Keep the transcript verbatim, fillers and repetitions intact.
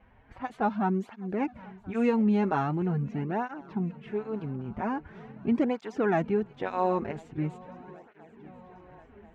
사서함 삼백 유영미의 마음은 언제나 청춘입니다. 인터넷 주소 라디오 점 에스비에스